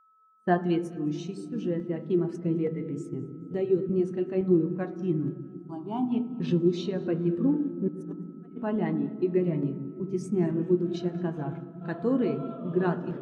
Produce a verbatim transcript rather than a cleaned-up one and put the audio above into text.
Соответствующий сюжет Иакимовской летописи дает несколько иную картину. Славяне, живущие по Днепру, поляне и горяне, утесняемы будучи от казар, которые, град их